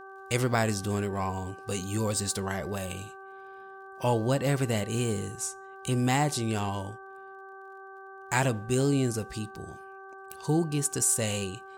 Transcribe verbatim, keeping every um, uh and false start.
everybody's doing it wrong, but yours is the right way, or whatever that is. Imagine, y'all, out of billions of people, who gets to say